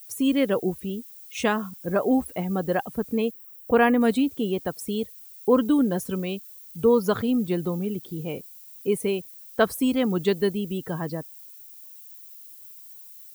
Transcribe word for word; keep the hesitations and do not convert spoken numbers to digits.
तफसीर रऊफ़ी शाह रऊफ़ अहमद रअफ़त ने कुरान मजीद की ये तफसीर उर्दू नस्र में दो ज़ख़ीम जिल्दों में लिखी है। इसे तफसीर मुजद्ददी भी कहा जाता है।